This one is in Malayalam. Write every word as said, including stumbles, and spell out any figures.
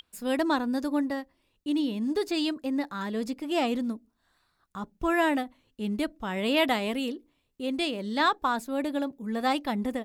പാസ്വേഡ് മറന്നതുകൊണ്ട് ഇനി എന്തു ചെയ്യും എന്ന് ആലോചിക്കുകയായിരുന്നു. അപ്പോഴാണ് എന്റെ പഴയ ഡയറിയിൽ എന്റെ എല്ലാ പാസ്വേഡുകളും ഉള്ളതായി കണ്ടത്.